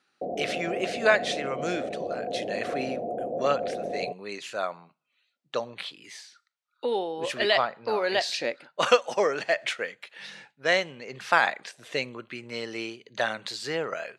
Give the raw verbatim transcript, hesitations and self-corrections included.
if you if you actually removed all that, you know, if we worked the thing with um, donkeys, or which would ele- be quite nice, or electric, or, or electric, then in fact the thing would be nearly down to zero.